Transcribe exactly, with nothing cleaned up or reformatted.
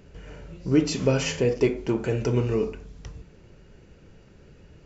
Which Bus should I Take to Cantonment Road